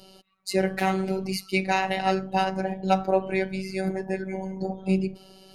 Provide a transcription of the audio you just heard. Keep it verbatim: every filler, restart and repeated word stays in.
cercando di spiegare al padre la propria visione del mondo e di